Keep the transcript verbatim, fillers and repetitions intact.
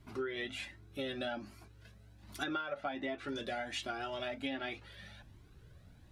bridge, and um, I modified that from the Dar style. And again, I